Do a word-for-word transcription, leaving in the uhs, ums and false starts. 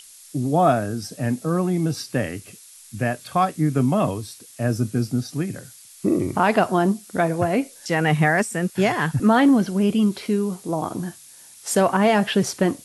was an early mistake that taught you the most as a business leader? Hmm. I got one right away. Jenna Harrison. Yeah. Mine was waiting too long. So I actually spent